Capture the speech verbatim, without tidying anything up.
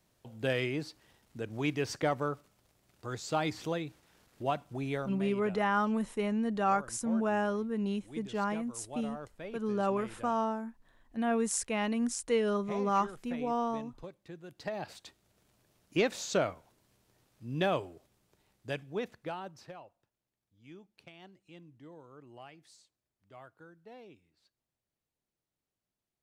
days that we discover precisely what we are made of. When we were down within the darksome well beneath the giant's feet, but lower far, and I was scanning still the lofty wall. Has your faith been put to the test? If so, know that with God's help, you can endure life's darker days.